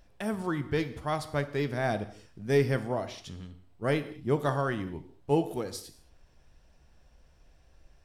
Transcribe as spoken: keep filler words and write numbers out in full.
Every big prospect they've had, they have rushed, mm-hmm. right? Jokiharju, Boquist.